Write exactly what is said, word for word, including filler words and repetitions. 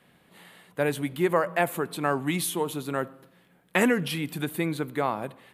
That as we give our efforts and our resources and our energy to the things of God,